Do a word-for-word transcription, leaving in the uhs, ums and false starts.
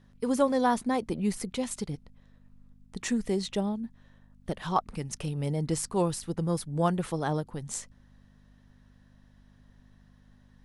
It was only last night that you suggested it. The truth is, John, that Hopkins came in and discoursed with the most wonderful eloquence.